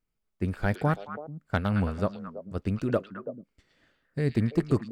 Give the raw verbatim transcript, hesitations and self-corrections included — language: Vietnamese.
tính khái quát, khả năng mở rộng và tính tự động. Thế thì tính tích cực